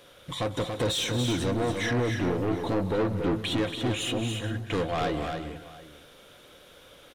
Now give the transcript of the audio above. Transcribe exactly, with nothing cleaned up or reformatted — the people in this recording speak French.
Adaptation des aventures de Rocambole de Pierre Peusson du Torail.